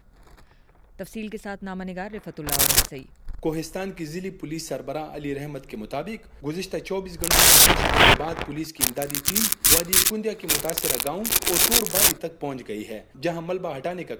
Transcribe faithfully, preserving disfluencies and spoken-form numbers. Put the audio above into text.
तफसील के साथ नामानिगार रिफतुल्लाह और हसई। कोहिस्तान की जिली पुलिस सरबरा अली रहमत के मुताबिक गुज़िश्ता चौबीस घंटों के बाद पुलिस की इमदादी टीम वादी कुंदिया के मुतासरा गाँव और तोरबाड़ी तक पहुँच गई है, जहाँ मलबा हटाने का